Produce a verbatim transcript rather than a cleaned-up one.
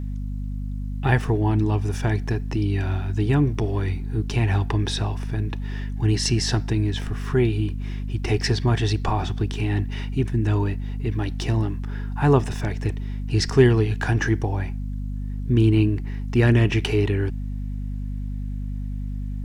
I, for one, love the fact that the uh, the young boy who can't help himself, and when he sees something is for free, he, he takes as much as he possibly can, even though it, it might kill him. I love the fact that he's clearly a country boy, meaning the uneducated or